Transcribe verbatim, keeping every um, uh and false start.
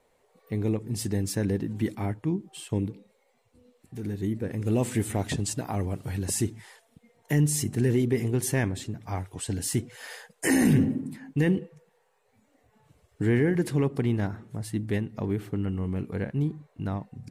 angle of incidence let it be R two som the leriba angle of refraction na R one ohelasi and c the leriba angle same as in R koselasi then rear the tholopani na must bend away from the normal orani now